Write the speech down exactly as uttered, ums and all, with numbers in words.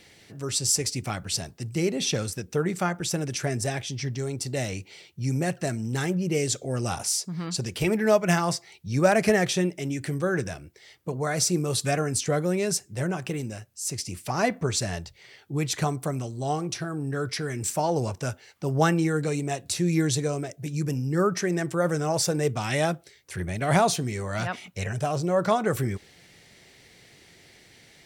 versus sixty-five percent. The data shows that thirty-five percent of the transactions you're doing today, you met them ninety days or less. Mm-hmm. So they came into an open house, you had a connection, and you converted them. But where I see most veterans struggling is they're not getting the sixty-five percent, which come from the long-term nurture and follow-up. The, the one year ago you met, two years ago, met, but you've been nurturing them forever, and then all of a sudden they buy a three million dollars house from you or a yep. eight hundred thousand dollars condo from you.